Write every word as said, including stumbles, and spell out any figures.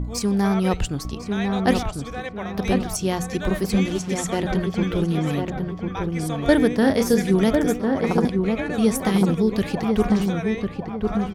Национални общности, артисти, ентусиасти, професионалисти в сферата на културния медиа. Първата е с Виолетка Вия Стайнова от архитектурна